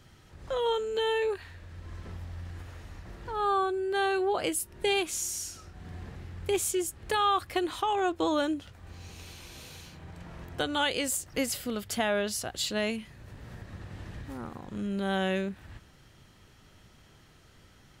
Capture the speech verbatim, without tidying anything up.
Oh no. Oh no, what is this? This is dark and horrible, and the night is, is full of terrors, actually. Oh no.